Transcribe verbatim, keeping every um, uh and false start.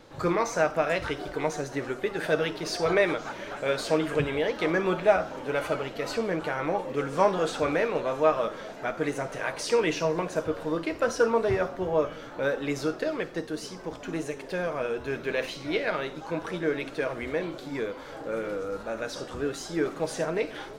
Commence à apparaître et qui commence à se développer, de fabriquer soi-même euh, son livre numérique et même au-delà de la fabrication, même carrément de le vendre soi-même. On va voir euh, un peu les interactions, les changements que ça peut provoquer, pas seulement d'ailleurs pour euh, les auteurs, mais peut-être aussi pour tous les acteurs euh, de, de la filière, y compris le lecteur lui-même qui euh, euh, bah, va se retrouver aussi euh, concerné.